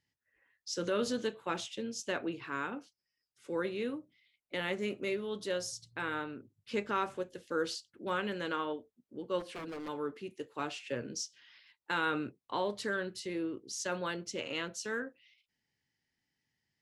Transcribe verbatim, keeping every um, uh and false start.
So those are the questions that we have for you. And I think maybe we'll just um, kick off with the first one, and then I'll we'll go through them. I'll repeat the questions. Um, I'll turn to someone to answer.